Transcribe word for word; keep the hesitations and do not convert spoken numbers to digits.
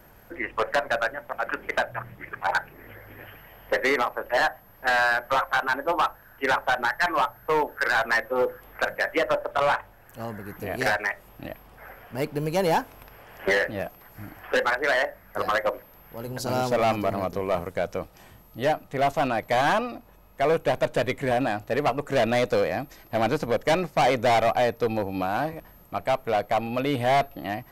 disebutkan katanya satu sekitar jam sembilan. Jadi maksud saya eh, pelaksanaan itu dilaksanakan waktu gerhana itu terjadi atau setelah? Oh begitu. Ya. Gerhana. Ya. Baik demikian ya. Ya. Ya. Terima kasih lah ya. Assalamualaikum. Waalaikumsalam warahmatullahi wabarakatuh. Ya, dilaksanakan kalau sudah terjadi gerhana. Jadi waktu gerhana itu ya. Dan maksud sebutkan fa idza ra'aitumuhuma, maka bila kamu melihat ya,